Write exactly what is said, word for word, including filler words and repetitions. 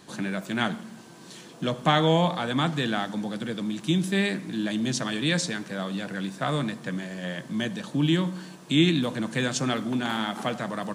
generacional. Los pagos, además de la convocatoria de dos mil quince, la inmensa mayoría se han quedado ya realizados en este mes, mes de julio, y lo que nos quedan son algunas faltas por aportar.